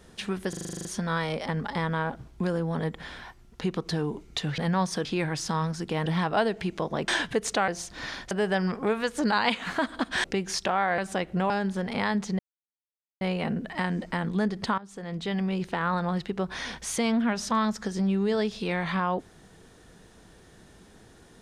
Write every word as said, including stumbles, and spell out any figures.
Rufus and I and Anna really wanted people to, to and also to hear her songs again, to have other people like bit stars other than Rufus and I, big stars like Norns and Anthony and, and, and Linda Thompson and Jimmy Fallon, all these people sing her songs, because then you really hear how